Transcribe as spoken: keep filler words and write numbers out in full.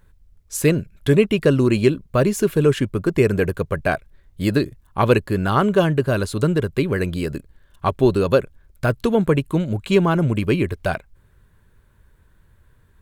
Sen Trinity கல்லூரியில் பரிசு ஃபெலோஷிப்புக்கு தேர்ந்தெடுக்கப்பட்டார், இது அவருக்கு நான்கு ஆண்டுகால சுதந்திரத்தை வழங்கியது, அப்போது அவர் தத்துவம் படிக்கும் முக்கியமான முடிவை எடுத்தார்.